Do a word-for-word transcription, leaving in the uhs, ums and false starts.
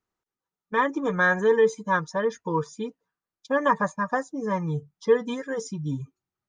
مردی به منزل رسید، همسرش پرسید چرا نفس نفس میزنی؟ چرا دیر رسیدی؟